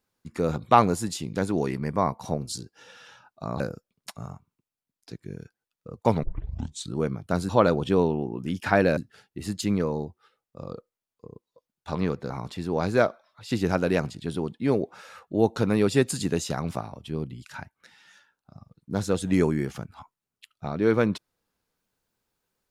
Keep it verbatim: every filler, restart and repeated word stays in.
一个很棒的事情，但是我也没办法控制啊啊这个呃共同职位嘛。但是后来我就离开了，也是经由呃呃朋友的哈，其实我还是要谢谢他的谅解，就是我因为我我可能有些自己的想法，我就离开啊、呃。那时候是六月份哈啊，六月份。